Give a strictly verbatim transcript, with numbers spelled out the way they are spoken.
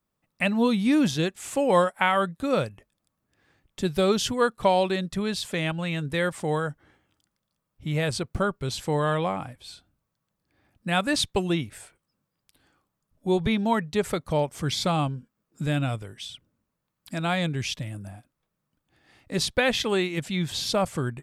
and will use it for our good. To those who are called into His family, and therefore He has a purpose for our lives. Now, this belief will be more difficult for some than others, and I understand that, especially if you've suffered